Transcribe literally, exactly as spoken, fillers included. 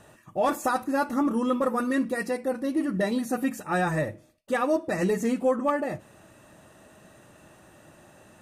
और साथ के साथ हम रूल नंबर वन में हम क्या चेक करते हैं कि जो डैंगलिंग सफिक्स आया है क्या वो पहले से ही कोड वर्ड है।